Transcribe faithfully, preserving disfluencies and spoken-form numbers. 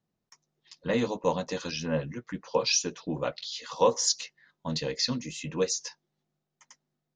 L'aéroport interrégional le plus proche se trouve à Kirovsk, en direction du sud-ouest.